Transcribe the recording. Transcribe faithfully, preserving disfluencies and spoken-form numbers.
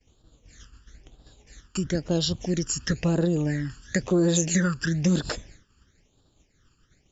Ты такая же курица тупорылая, такое же для придурка.